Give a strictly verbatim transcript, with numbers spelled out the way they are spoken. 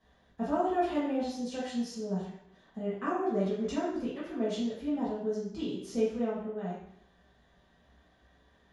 I followed out Henrietta's instructions to the letter, and an hour later returned with the information that Fiammetta was indeed safely on her way.